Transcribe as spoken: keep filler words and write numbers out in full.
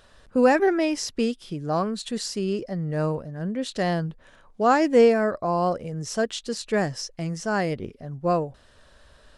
Whoever may speak, he longs to see and know and understand why they are all in such distress, anxiety, and woe.